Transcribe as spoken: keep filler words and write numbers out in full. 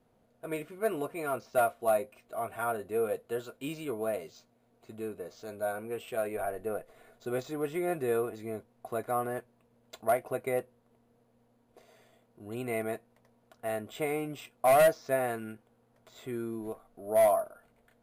I mean, if you've been looking on stuff like on how to do it, there's easier ways to do this, and uh, I'm going to show you how to do it. So basically what you're going to do is you're going to click on it, right click it, rename it, and change R S N to R A R.